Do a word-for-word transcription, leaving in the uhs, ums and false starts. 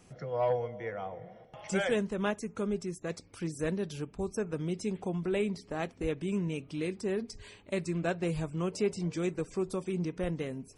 Different thematic committees that presented reports at the meeting complained that they are being neglected, adding that they have not yet enjoyed the fruits of independence.